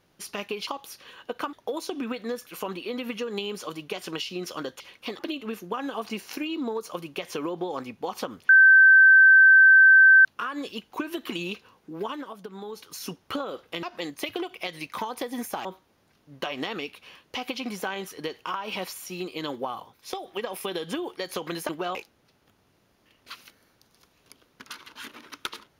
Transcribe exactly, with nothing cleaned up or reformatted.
package hops can also be witnessed from the individual names of the getter machines on the t accompanied with one of the three modes of the getter robo on the bottom. Unequivocally, one of the most superb, and, and take a look at the content inside. Dynamic packaging designs that I have seen in a while. So without further ado, let's open this up. Well,